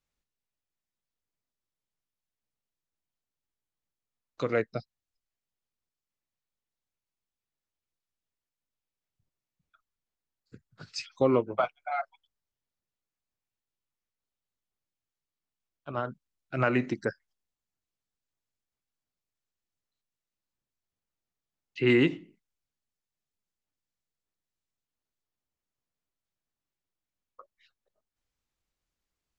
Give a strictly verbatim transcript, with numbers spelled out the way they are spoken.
Correcto. Psicólogo. Ana- analítica. Sí.